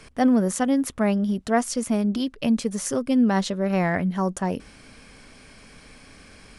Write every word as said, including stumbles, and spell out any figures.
Then with a sudden spring, he thrust his hand deep into the silken mesh of her hair and held tight.